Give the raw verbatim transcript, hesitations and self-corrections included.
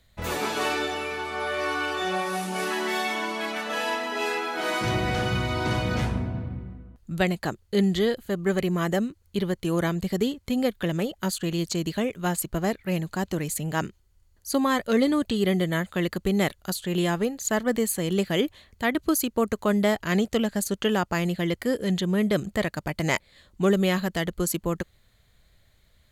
வணக்கம். இன்று பிப்ரவரி மாதம் இருபத்தி ஓராம் திகதி திங்கட்கிழமை. ஆஸ்திரேலிய செய்திகள் வாசிப்பவர் ரேணுகா துரைசிங்கம். சுமார் எழுநூற்றி இரண்டு நாட்களுக்கு பின்னர் ஆஸ்திரேலியாவின் சர்வதேச எல்லைகள் தடுப்பூசி போட்டுக்கொண்ட அனைத்துலக சுற்றுலா பயணிகளுக்கு இன்று மீண்டும் திறக்கப்பட்டன. முழுமையாக தடுப்பூசி போட்டு